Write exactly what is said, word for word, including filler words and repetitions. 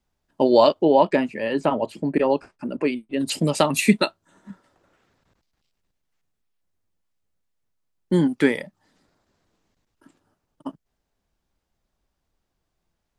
我我感觉让我冲标，可能不一定冲得上去了。嗯，对。